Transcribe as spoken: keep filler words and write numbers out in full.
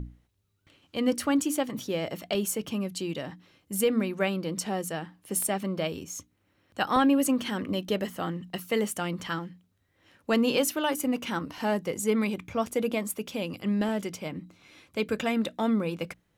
In the twenty-seventh year of Asa king of Judah, Zimri reigned in Tirzah for seven days. The army was encamped near Gibbethon, a Philistine town. When the Israelites in the camp heard that Zimri had plotted against the king and murdered him, they proclaimed Omri the